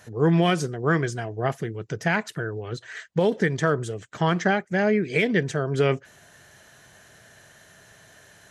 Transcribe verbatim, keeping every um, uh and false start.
room was, and the room is now roughly what the taxpayer was, both in terms of contract value and in terms of